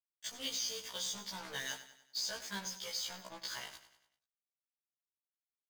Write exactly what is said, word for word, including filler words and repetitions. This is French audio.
Tous les chiffres sont en heures, sauf indication contraire.